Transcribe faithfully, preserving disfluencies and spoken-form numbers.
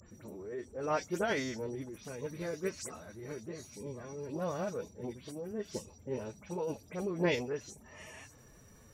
Like today, when he was saying, have you heard this guy? Have you heard this? You know, no, I haven't. And he was saying, well, listen, you know, come on, come with me and listen.